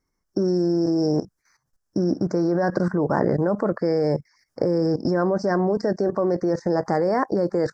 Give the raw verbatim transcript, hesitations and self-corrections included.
y, y- y te lleve a otros lugares, ¿no? Porque eh, llevamos ya mucho tiempo metidos en la tarea y hay que